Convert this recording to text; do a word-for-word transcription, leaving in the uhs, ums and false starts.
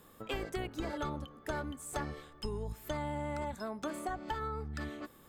et de guirlandes comme ça pour faire un beau sapin.